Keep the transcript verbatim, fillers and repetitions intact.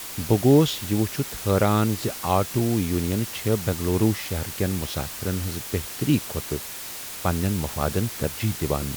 بہٕ گوس یہ وٕچھتھ حٲران ز آٹو یونینہٕ چھےٚ بنگلورو شہر کٮ۪ن مسافرن ہٕنٛز بہتری کھۄتہٕ پننین مفادن ترجیح دوان۔